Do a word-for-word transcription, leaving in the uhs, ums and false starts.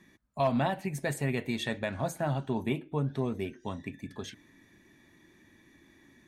A Matrix beszélgetésekben használható végponttól végpontig titkosítás.